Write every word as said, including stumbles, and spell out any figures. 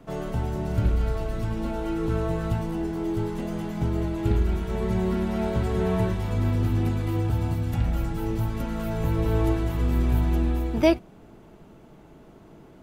The